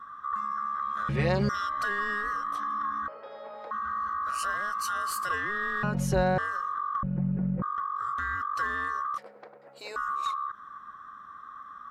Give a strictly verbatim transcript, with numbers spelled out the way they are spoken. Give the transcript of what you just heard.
Він життя стріляться.